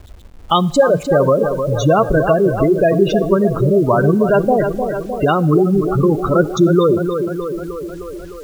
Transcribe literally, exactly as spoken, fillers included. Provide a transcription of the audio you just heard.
आमच्या रस्त्यावर ज्या प्रकारे बेकायदेशीरपणे घरे वाढवली जात आहेत त्यामुळे मी खरोखरच चिडलोय।